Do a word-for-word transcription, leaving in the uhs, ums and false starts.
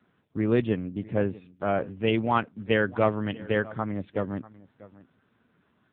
religion because uh, they want their government, their communist government,